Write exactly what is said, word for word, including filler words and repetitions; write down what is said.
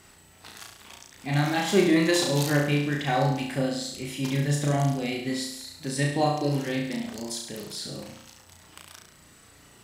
And I'm actually doing this over a paper towel because if you do this the wrong way, this the Ziploc will rip and it will spill, so